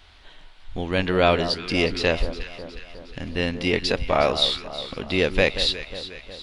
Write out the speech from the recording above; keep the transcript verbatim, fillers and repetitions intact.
will render out as D X F, and then D X F files, or D F X.